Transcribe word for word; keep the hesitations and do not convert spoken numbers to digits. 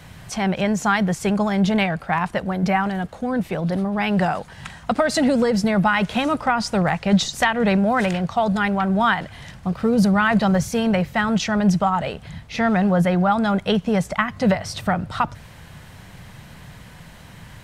Him inside the single-engine aircraft that went down in a cornfield in Marengo. A person who lives nearby came across the wreckage Saturday morning and called nine one one. When crews arrived on the scene, they found Sherman's body. Sherman was a well-known atheist activist from Pop.